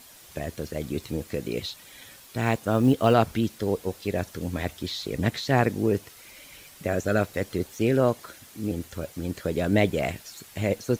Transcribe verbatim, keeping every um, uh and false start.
szerepelt az együttműködés. Tehát a mi alapító okiratunk már kissé megsárgult, de az alapvető célok, mint, mint hogy a megye